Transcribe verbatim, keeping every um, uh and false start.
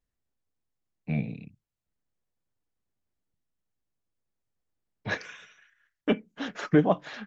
うん。それは、